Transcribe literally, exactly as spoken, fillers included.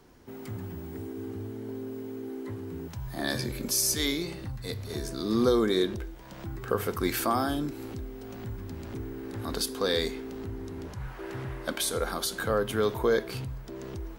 And as you can see, it is loaded perfectly fine. I'll just play episode of House of Cards real quick.